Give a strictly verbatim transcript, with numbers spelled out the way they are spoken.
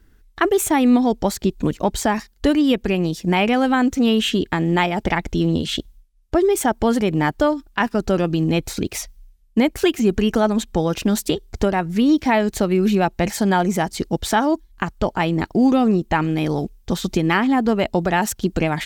aby sa im mohol poskytnúť obsah, ktorý je pre nich najrelevantnejší a najatraktívnejší. Poďme sa pozrieť na to, ako to robí Netflix. Netflix je príkladom spoločnosti, ktorá vynikajúco využíva personalizáciu obsahu, a to aj na úrovni thumbnailov. To sú tie náhľadové obrázky pre váš